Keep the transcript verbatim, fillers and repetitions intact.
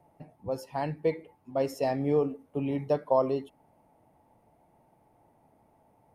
was handpicked by Samuel to lead the college.